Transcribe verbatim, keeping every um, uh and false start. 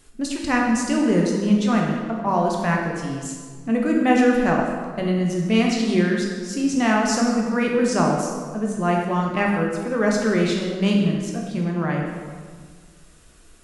Mister Tappan still lives in the enjoyment of all his faculties, and a good measure of health, and in his advanced years sees now some of the great results of his lifelong efforts for the restoration and maintenance of human life.